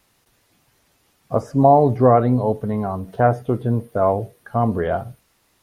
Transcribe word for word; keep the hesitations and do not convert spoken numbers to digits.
A small draughting opening on Casterton Fell, Cumbria.